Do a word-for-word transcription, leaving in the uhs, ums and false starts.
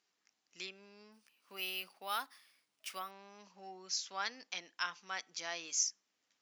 Lim Hwee Hua Chuang Hui Tsuan and Ahmad Jais